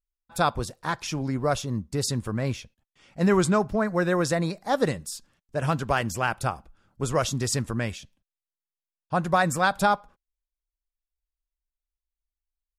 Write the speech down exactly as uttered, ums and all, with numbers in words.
laptop was actually Russian disinformation. And there was no point where there was any evidence that Hunter Biden's laptop was Russian disinformation. Hunter Biden's laptop